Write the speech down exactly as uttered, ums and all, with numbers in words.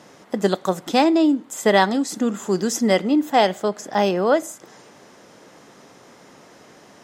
ad lqeḍ kan ayen tesra i usnulfu d usnerni n Firefox iOS